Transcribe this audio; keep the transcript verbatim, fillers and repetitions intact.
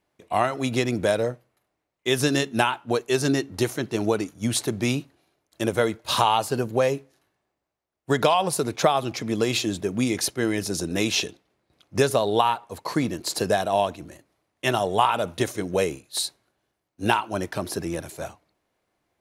Aren't we getting better? Isn't it not what, isn't it different than what it used to be in a very positive way? Regardless of the trials and tribulations that we experience as a nation, there's a lot of credence to that argument in a lot of different ways, not when it comes to the N F L.